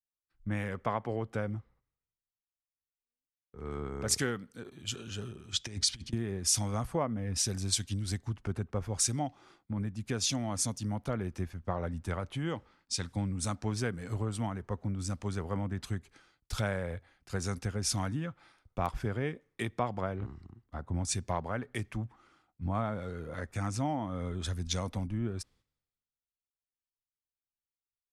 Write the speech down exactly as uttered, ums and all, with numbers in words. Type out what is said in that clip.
Mais par rapport au thème. Euh... Parce que je, je, je t'ai expliqué cent vingt fois, mais celles et ceux qui nous écoutent peut-être pas forcément. Mon éducation sentimentale a été faite par la littérature, celle qu'on nous imposait, mais heureusement à l'époque on nous imposait vraiment des trucs très très intéressants à lire, par Ferré et par Brel. Mmh. À commencer par Brel et tout. Moi, euh, à quinze ans, euh, j'avais déjà entendu. Euh,